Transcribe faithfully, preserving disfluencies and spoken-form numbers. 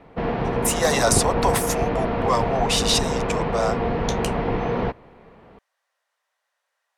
tí a yà sọ́tọ̀ fún gbogbo àwọn òṣìṣẹ́ ìjọba.